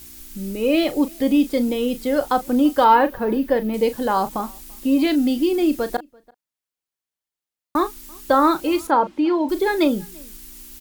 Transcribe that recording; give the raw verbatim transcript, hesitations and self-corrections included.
में उत्तरी चेन्नई च अपनी कार खड़ी करने दे खलाफ आं की जे मिगी नहीं पता तां एह् साबती होग जां नेईं।